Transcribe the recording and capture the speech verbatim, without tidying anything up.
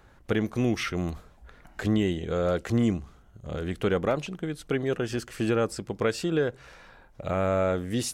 примкнувшим к ней, к ним Викторию Абрамченко, вице-премьер Российской Федерации, попросили ввести